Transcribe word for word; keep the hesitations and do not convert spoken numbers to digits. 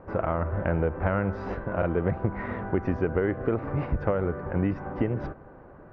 are, and the parents are living, which is a very filthy toilet, and these gins